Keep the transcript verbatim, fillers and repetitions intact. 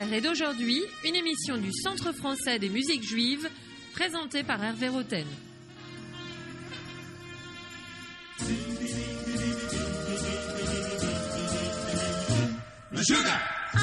Et d'aujourd'hui, une émission du Centre français des musiques juives, présentée par Hervé Roten.